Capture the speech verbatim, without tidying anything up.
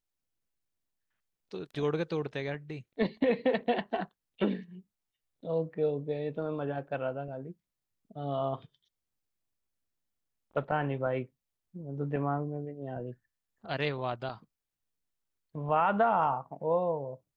तो जोड़ के तोड़ते क्या हड्डी? ओके ओके, ये तो मैं मजाक कर रहा था खाली। आ, पता नहीं भाई, मैं तो दिमाग में भी नहीं आ रही। अरे वादा। वादा। ओ,